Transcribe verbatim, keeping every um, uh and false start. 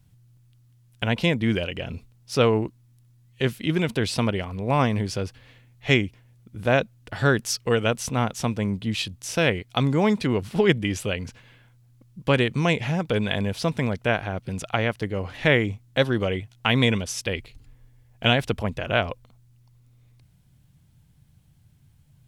And I can't do that again. So if even if there's somebody online who says, hey, that hurts, or that's not something you should say, I'm going to avoid these things. But it might happen, and if something like that happens, I have to go, hey, everybody, I made a mistake. And I have to point that out.